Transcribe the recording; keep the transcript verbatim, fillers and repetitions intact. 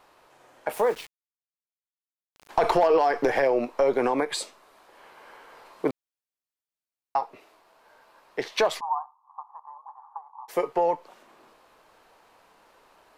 a fridge. I quite like the Helm ergonomics. It's just like a footboard.